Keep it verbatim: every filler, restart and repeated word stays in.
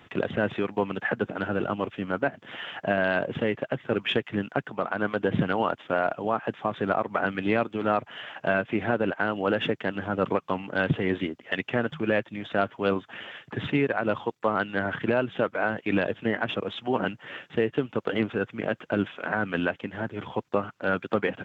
الأساسي، وربما نتحدث عن هذا الأمر فيما بعد، آه سيتأثر بشكل أكبر على مدى سنوات. فواحد فاصلة أربعة مليار دولار آه في هذا العام، ولا شك أن هذا الرقم آه سيزيد. يعني كانت ولاية نيو ساوث ويلز تسير على خطة أنها خلال سبعة إلى اثني عشر أسبوعا سيتم تطعيم ثلاثمائة ألف عامل، لكن هذه الخطة آه بطبيعة